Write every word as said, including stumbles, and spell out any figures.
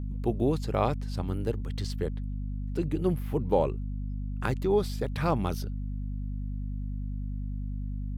بہٕ گوس راتھ سمندر بٔٹھس پیٹھ تہٕ گِندُم فٹ بال۔ اتہِ اوس سیٹھاہ مزٕ۔